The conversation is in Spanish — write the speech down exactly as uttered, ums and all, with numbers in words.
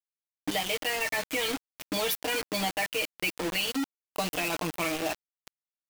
la letra de la canción muestra un ataque de Cobain contra la conformidad.